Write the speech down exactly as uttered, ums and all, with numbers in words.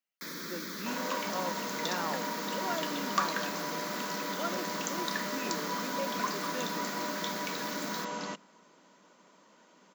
The year of now. What do I mean by that? What if this year we make a decision